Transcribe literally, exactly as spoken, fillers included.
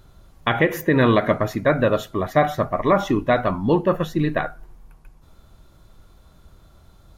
Aquests tenen la capacitat de desplaçar-se per la ciutat amb molta facilitat.